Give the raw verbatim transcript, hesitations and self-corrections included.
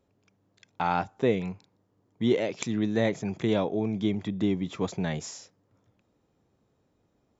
I think we actually relaxed and played our own game today which was nice